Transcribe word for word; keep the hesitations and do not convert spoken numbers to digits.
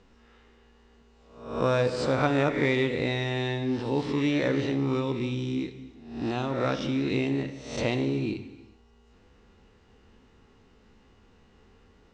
Uh, so I finally upgraded, and hopefully everything will be now brought to you in ten eighty.